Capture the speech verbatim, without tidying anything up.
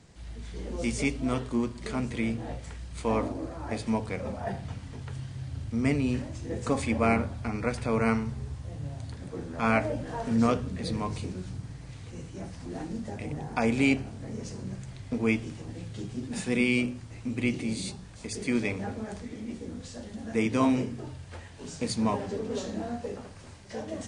This is not good country for a smoker. Many coffee bars and restaurants are not smoking. I live with three British students. They don't smoke.